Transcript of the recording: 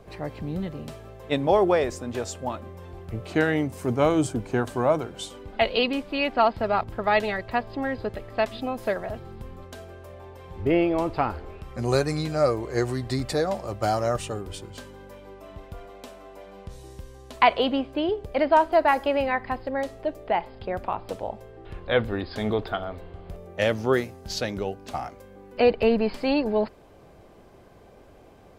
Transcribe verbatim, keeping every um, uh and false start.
to our community. In more ways than just one. And caring for those who care for others. At A B C, it's also about providing our customers with exceptional service. Being on time. And letting you know every detail about our services. At A B C, it is also about giving our customers the best care possible. Every single time. Every single time. At A B C, we'll